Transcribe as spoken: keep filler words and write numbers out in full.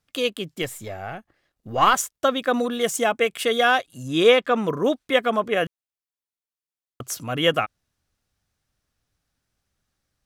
Cake इत्यस्य वास्तविकमूल्यस्य अपेक्षया एकं रूप्यकमपि अधिकम् अस्ति इति मां स्मर्यताम्।